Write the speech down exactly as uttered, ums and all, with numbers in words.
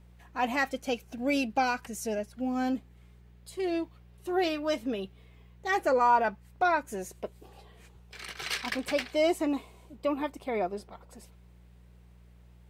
I'd have to take three boxes, so that's one, two, three with me. That's a lot of boxes, but I can take this and don't have to carry all those boxes.